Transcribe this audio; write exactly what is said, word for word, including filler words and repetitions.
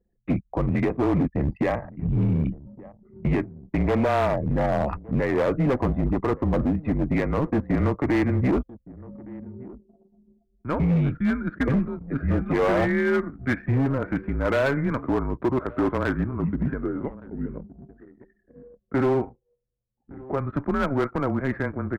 que consiga su adolescencia y, y tenga la, la, la edad y la conciencia para tomar decisiones, diga, no, decido no creer en Dios. No, deciden, es que no, deciden no creer, deciden asesinar a alguien, aunque bueno, no todos los ateos son asesinos, no estoy diciendo eso, obvio no. Pero cuando se ponen a jugar con la Ouija y se dan cuenta